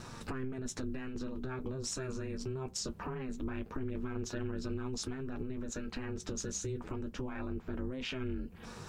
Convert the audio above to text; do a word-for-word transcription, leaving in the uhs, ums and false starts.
Prime Minister Denzil Douglas says he is not surprised by Premier Vance Emery's announcement that Nevis intends to secede from the two-island federation.